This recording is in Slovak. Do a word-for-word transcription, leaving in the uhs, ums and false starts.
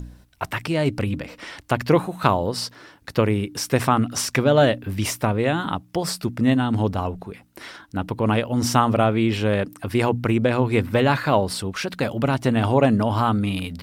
A taký aj príbeh. Tak trochu chaos, ktorý Stefan skvele vystavia a postupne nám ho dávkuje. Napokon aj on sám vraví, že v jeho príbehoch je veľa chaosu, všetko je obrátené hore nohami,